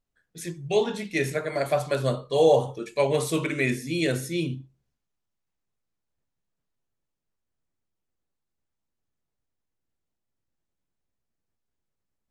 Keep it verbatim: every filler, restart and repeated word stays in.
Esse bolo de quê? Será que é mais fácil mais uma torta? Ou, tipo, alguma sobremesinha assim?